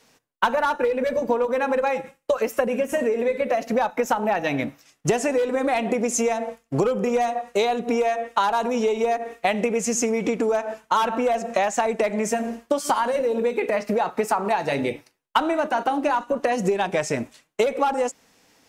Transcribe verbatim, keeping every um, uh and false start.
अगर आप रेलवे को खोलोगे ना मेरे भाई, तो इस तरीके से रेलवे के टेस्ट भी आपके सामने आ जाएंगे। जैसे रेलवे में एनटीपीसी है, ग्रुप डी है, एएलपी है, आरआरबी यही है, एनटीपीसी सीवीटी टू है, आरपीएस एसआई टेक्नीशियन, तो सारे रेलवे के टेस्ट भी आपके सामने आ जाएंगे। अब मैं बताता हूं कि आपको टेस्ट देना कैसे है। एक बार जैसे